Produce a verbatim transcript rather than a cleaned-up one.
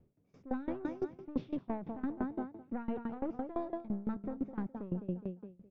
sliced fish hor fun, fried oyster and mutton satay.